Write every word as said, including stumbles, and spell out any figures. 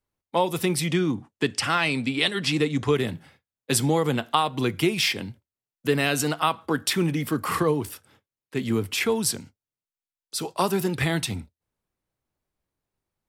all the things you do, the time, the energy that you put in, as more of an obligation than as an opportunity for growth that you have chosen. So other than parenting,